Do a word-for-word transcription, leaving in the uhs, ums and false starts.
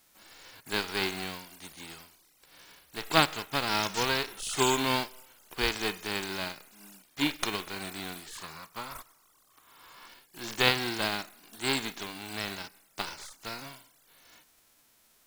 del regno di Dio. Le quattro parabole sono quelle del piccolo granellino di sapa, del lievito nella pasta